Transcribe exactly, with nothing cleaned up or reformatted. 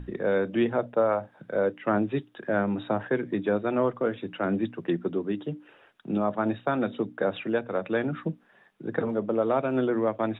دوی حتی ترانزیت مسافر اجازه نه ورکول چې ترانزیت وکړي په دوبۍ کې. نو افغانستان نه څوک استرالیا ته راتلی نه شو ځکه موږ بله لاره نه لرو. افغانستان